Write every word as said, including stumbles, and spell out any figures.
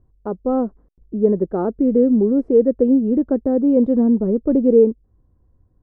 அப்பா, எனது காப்பீடு முழு சேதத்தையும் ஈடுகட்டாது என்று நான் பயப்படுகிறேன்.